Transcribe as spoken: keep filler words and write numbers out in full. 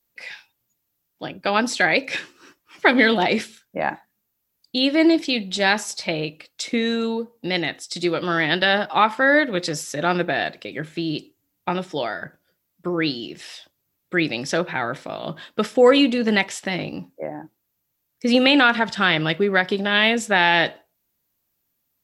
like go on strike from your life. Yeah. Even if you just take two minutes to do what Miranda offered, which is sit on the bed, get your feet on the floor, breathe. Breathing, so powerful. Before you do the next thing. Yeah. Because you may not have time. Like we recognize that